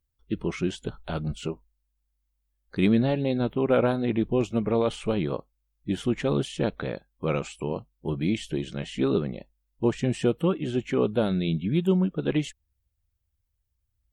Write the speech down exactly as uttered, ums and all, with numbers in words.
и пушистых агнцев. Криминальная натура рано или поздно брала свое, и случалось всякое – воровство, убийство, изнасилование, в общем, все то, из-за чего данные индивидуумы подались